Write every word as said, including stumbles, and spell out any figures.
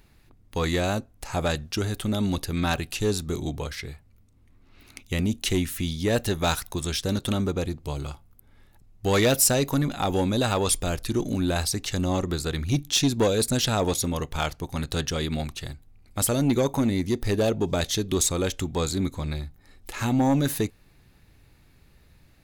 باید توجهتونم متمرکز به او باشه. یعنی کیفیت وقت گذاشتنتونم ببرید بالا. باید سعی کنیم عوامل حواس پرتی رو اون لحظه کنار بذاریم. هیچ چیز باعث نشه حواس ما رو پرت بکنه تا جای ممکن. مثلا نگاه کنید یه پدر با بچه دو سالش تو بازی میکنه، تمام فکر